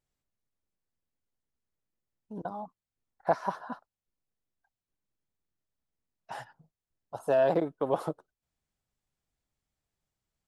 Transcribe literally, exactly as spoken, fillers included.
No. O sea, como,